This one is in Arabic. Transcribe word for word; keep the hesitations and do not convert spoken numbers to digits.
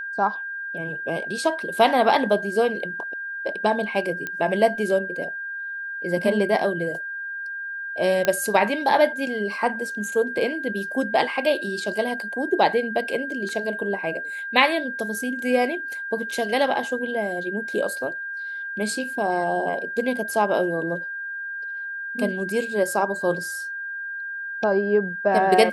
صح. يعني دي شكل، فانا بقى اللي بديزاين، بعمل الحاجه دي، بعمل لها الديزاين بتاعه، اذا كان مم. لده او لده. آه بس وبعدين بقى بدي لحد اسمه فرونت اند بيكود بقى الحاجه يشغلها ككود، وبعدين الباك اند اللي يشغل كل حاجه. ما علينا من التفاصيل دي يعني. فكنت شغاله بقى شغل ريموتلي اصلا. ماشي، فالدنيا كانت صعبه قوي والله. كان مدير صعب خالص. طيب كان بجد